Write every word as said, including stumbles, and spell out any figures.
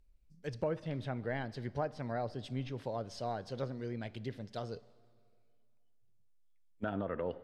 It's both teams' home ground, so if you play it somewhere else, it's mutual for either side, so it doesn't really make a difference, does it? No, not at all.